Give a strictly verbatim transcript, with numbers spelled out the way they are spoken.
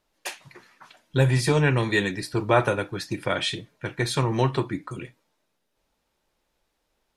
La visione non viene disturbata da questi fasci perché sono molto piccoli.